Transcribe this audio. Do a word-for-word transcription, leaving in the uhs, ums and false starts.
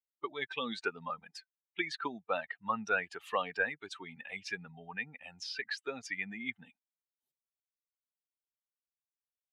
but we're closed at the moment. Please call back Monday to Friday between eight in the morning and six thirty in the evening.